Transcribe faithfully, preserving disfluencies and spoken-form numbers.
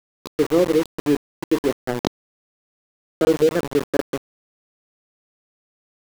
les obres biogràfiques de Franco, actualment amb